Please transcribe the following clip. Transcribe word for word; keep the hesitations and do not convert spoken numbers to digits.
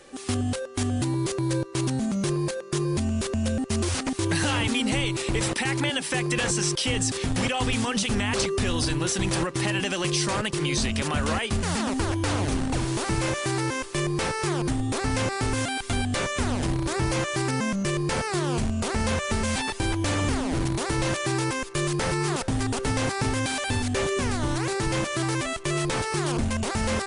I mean, hey, if Pac-Man affected us as kids, we'd all be munching magic pills and listening to repetitive electronic music, am I right?